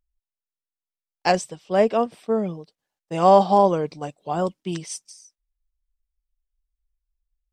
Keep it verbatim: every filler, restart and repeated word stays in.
As the flag unfurled, they all hollered like wild beasts.